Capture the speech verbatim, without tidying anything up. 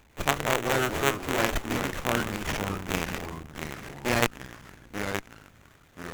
talk about what I refer to as reincarnational being.